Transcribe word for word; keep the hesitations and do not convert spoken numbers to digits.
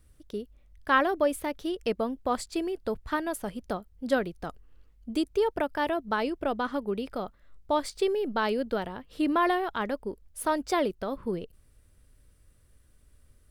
କି କାଳବୈଶାଖୀ ଏବଂ ପଶ୍ଚିମୀ ତୋଫାନ ସହିତ ଜଡ଼ିତ । ଦ୍ୱିତୀୟ ପ୍ରକାର ବାୟୁ ପ୍ରବାହଗୁଡ଼ିକ ପଶ୍ଚିମୀ ବାୟୁ ଦ୍ୱାରା ହିମାଳୟ ଆଡ଼କୁ ସଞ୍ଚାଳିତ ହୁଏ ।